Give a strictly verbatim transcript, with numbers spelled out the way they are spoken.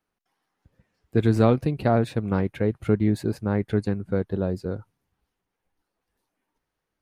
The resulting calcium nitrate produces nitrogen fertilizer.